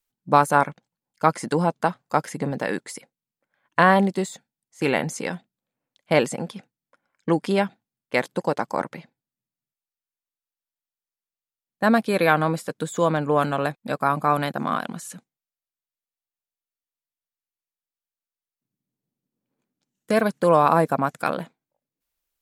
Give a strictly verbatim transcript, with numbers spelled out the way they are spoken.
Basar kaksituhattakaksikymmentäyksi. Äänitys Silensio. Helsinki. Lukija Kerttu Kotakorpi. Tämä kirja on omistettu Suomen luonnolle, joka on kauneinta maailmassa. Tervetuloa aikamatkalle.